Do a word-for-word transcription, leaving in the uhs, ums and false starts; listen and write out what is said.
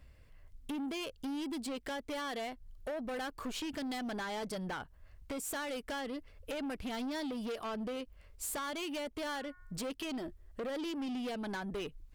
इं'दे ईद जेह्का तेहार ऐ ओह् बड़ा खुशी कन्नै मनाया जंदा ते साढ़े घर एह् मठेआइयां लेइयै औंदे सारे गै तेहार जेह्के न रली मिलियै मनांदे